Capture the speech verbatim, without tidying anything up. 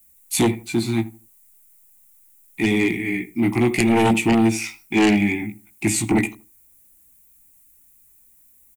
Sí, sí, sí, sí. Eh, me acuerdo que él había dicho una vez eh, que se supone que